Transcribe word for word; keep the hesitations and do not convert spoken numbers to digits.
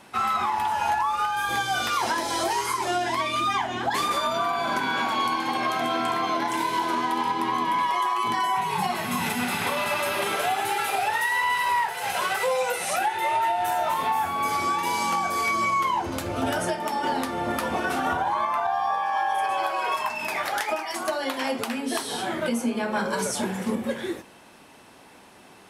Que se llama Astral Pool.